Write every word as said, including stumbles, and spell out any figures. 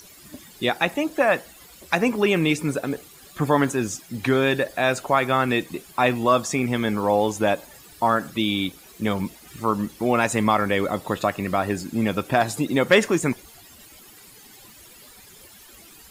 Yeah, I think that I think Liam Neeson's I mean, performance is good as Qui-Gon. It, I love seeing him in roles that aren't the, you know, for when I say modern day, of course, talking about his, you know, the past, you know, basically since